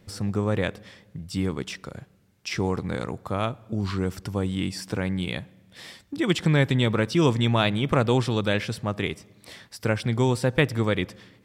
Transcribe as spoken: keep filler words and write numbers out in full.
Им говорят: «Девочка, черная рука уже в твоей стране». Девочка на это не обратила внимания и продолжила дальше смотреть. Страшный голос опять говорит: